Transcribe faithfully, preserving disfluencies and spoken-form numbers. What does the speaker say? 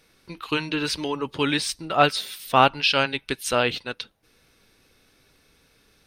Gründe des Monopolisten als fadenscheinig bezeichnet.